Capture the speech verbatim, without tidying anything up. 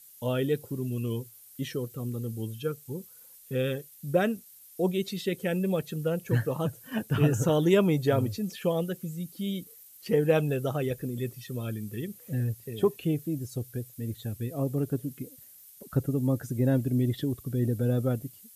aile kurumunu, iş ortamlarını bozacak bu. Eee, ben o geçişe kendim açımdan çok rahat, eee, sağlayamayacağım Evet. için şu anda fiziki çevremle daha yakın iletişim hâlindeyim. Evet, Eee çok keyifliydi sohbet Melikşah Bey. Albora Katı Katılım Bankası Genel Müdürü Melikşah Utku Bey'le beraberdik.